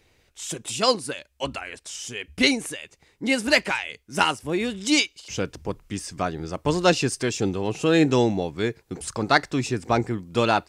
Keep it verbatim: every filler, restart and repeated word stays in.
Trzy tysiące, oddajesz trzy pięćset. Nie zwlekaj, zadzwoń już dziś. Przed podpisywaniem zapoznaj się z treścią dołączonej do umowy lub skontaktuj się z bankiem lub doradcą.